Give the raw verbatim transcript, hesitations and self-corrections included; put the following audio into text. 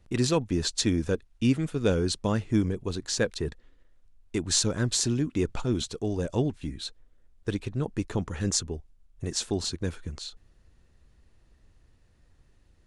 It is obvious, too, that even for those by whom it was accepted, it was so absolutely opposed to all their old views that it could not be comprehensible in its full significance.